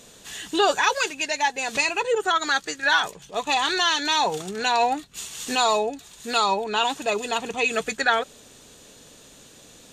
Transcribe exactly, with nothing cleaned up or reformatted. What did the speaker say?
Look, I went to get that goddamn banner. Them people talking about fifty dollars. Okay, I'm not, no, no, no, no, not on today. We're not going to pay you no fifty dollars.